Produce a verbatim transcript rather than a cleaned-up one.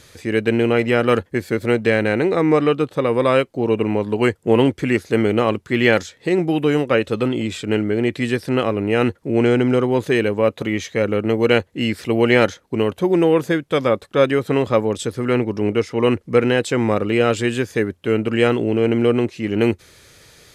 Sireden aýdýarlar, hissesine dänäniň ambarlarda talaba laýyk goradylmazlygy onuň pileslemegine alyp gelýär. Heň buğdaýyň gaýtadan işlenilmegi netijesinde alynýan un önümleri bolsa elevator işgärlerine göre iýsli bolýar. Günorta günor Sebit Azatlyk radiosynyň habarçysy bilen gurrundaş bolan bir näçe marly ýaşaýjy Sebitde öndürilýän un önümleriniň kiliniň